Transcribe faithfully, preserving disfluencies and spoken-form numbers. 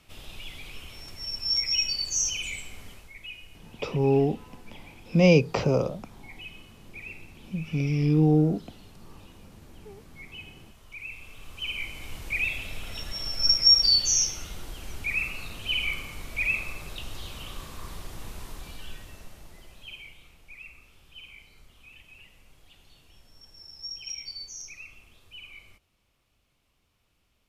to make you